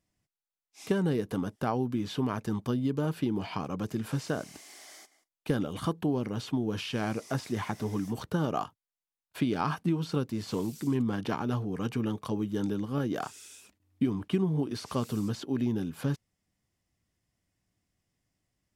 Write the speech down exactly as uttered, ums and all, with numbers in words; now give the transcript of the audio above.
كان يتمتع بسمعة طيبة في محاربة الفساد. كان الخط والرسم والشعر أسلحته المختارة في عهد أسرة سونغ، مما جعله رجلا قويا للغاية يمكنه إسقاط المسؤولين الفاسدين